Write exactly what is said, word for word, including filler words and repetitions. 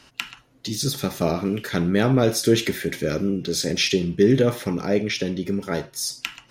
Dieses Verfahren kann mehrmals durchgeführt werden und es entstehen Bilder von eigenständigem Reiz.